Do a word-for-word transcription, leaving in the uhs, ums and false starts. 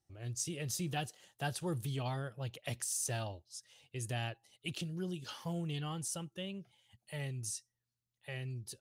And see, and see, that's that's where V R like excels, is that it can really hone in on something and and